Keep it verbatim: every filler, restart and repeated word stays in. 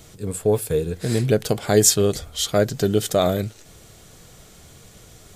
im Vorfeld. Wenn dem Laptop heiß wird, schreitet der Lüfter ein.